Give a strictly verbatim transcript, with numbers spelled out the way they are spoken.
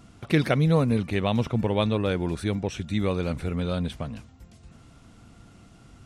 Que el camino en el que vamos comprobando la evolución positiva de la enfermedad en España.